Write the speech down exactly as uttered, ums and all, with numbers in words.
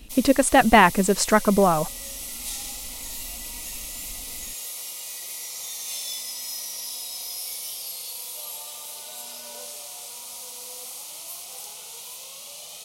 He took a step back as if struck a blow.